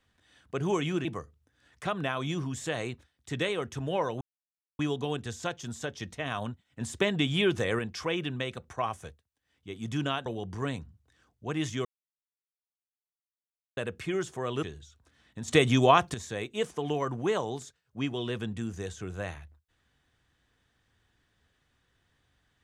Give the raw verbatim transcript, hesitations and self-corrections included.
But who are you to neighbor? Come now, you who say, today or tomorrow we will go into such and such a town and spend a year there and trade and make a profit. Yet you do not know what will bring. What is your that appears for a little? Instead, you ought to say, if the Lord wills, we will live and do this or that.